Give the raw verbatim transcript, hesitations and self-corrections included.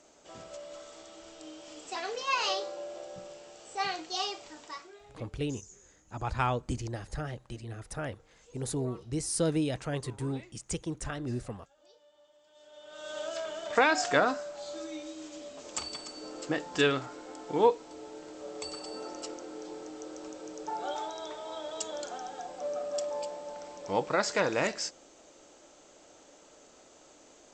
Complaining about how they didn't have time, they didn't have time. You know, so this survey you're trying to do is taking time away from us. Praska? Met the... Oh. Oh, Praska, Alex.